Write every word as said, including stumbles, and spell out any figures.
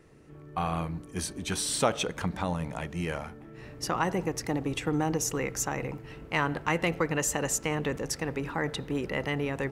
um, is just such a compelling idea. So I think it's going to be tremendously exciting, and I think we're going to set a standard that's going to be hard to beat at any other